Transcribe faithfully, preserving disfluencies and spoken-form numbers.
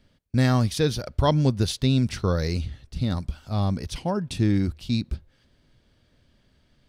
Now, he says, a problem with the steam tray temp. Um, it's hard to keep